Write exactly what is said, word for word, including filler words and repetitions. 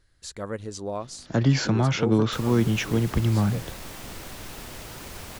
Алиса, Маша голосовое ничего не понимает.